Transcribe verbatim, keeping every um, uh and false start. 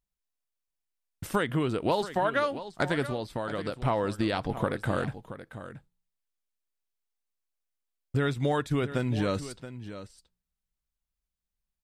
Frig, who is it? Wells Frig, Fargo? It? Wells Fargo? I think it's Wells Fargo it's that Wells powers Fargo the Apple powers credit card. Apple credit card. There is more to it, than, more just. To it than just